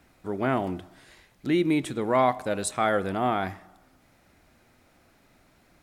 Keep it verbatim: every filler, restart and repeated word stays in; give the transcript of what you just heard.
overwhelmed. Lead me to the rock that is higher than I.